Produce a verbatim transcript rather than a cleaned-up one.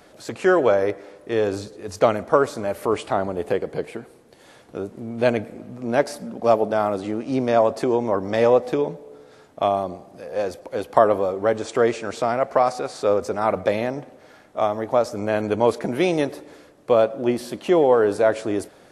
The secure way is it's done in person that first time when they take a picture. Uh, then it, the next level down is you email it to them or mail it to them um, as, as part of a registration or sign-up process, so it's an out-of-band um, request. And then the most convenient but least secure is actually is